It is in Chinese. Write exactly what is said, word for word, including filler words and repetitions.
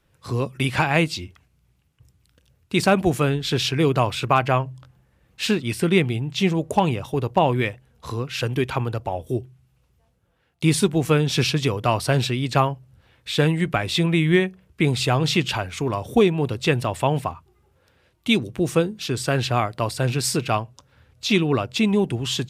和离开埃及。第三部分是十六到十八章，是以色列民进入旷野后的抱怨和神对他们的保护。第四部分是十九到三十一章，神与百姓立约，并详细阐述了会幕的建造方法。第五部分是三十二到三十四章，记录了金牛犊事件